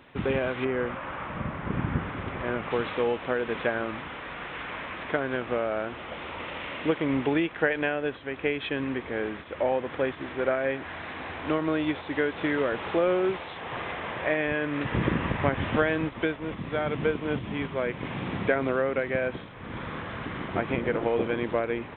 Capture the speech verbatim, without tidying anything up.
that they have here, and of course the old part of the town. It's kind of uh, looking bleak right now this vacation because all the places that I normally used to go to are closed, and my friend's business is out of business. He's like down the road, I guess. I can't get a hold of anybody.